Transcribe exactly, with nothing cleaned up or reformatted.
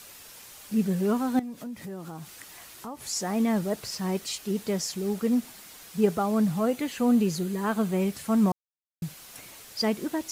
Liebe Hörerinnen und Hörer, auf seiner Website steht der Slogan: Wir bauen heute schon die solare Welt von morgen. Seit über